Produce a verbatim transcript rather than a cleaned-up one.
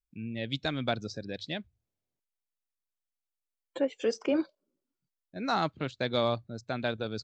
Witamy bardzo serdecznie. Cześć wszystkim. No, oprócz tego standardowy